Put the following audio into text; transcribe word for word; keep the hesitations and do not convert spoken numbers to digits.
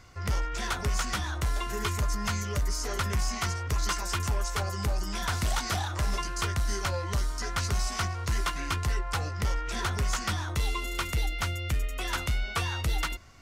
Bring it flat to me like a seven M Cs. Watch this house of cards falling all the niggas for key. I'm a detective, all like Dick Tracy. Get big, get broke, not get racy.